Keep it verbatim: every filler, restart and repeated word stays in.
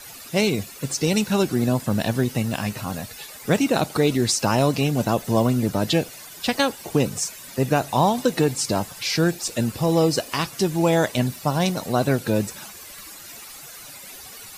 Hey, it's Danny Pellegrino from Everything Iconic. Ready to upgrade your style game without blowing your budget? Check out Quince. They've got all the good stuff, shirts and polos, activewear, and fine leather goods,